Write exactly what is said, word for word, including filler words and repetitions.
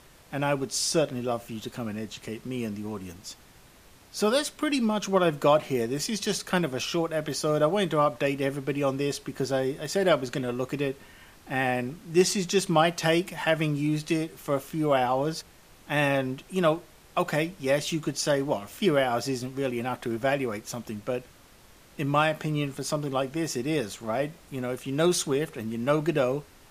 and I would certainly love for you to come and educate me and the audience. So that's pretty much what I've got here. This is just kind of a short episode. I wanted to update everybody on this because I, I said I was going to look at it, and this is just my take, having used it for a few hours. And, you know, okay, yes, you could say, well, a few hours isn't really enough to evaluate something, but in my opinion, for something like this, it is, right? You know, if you know Swift and you know Godot,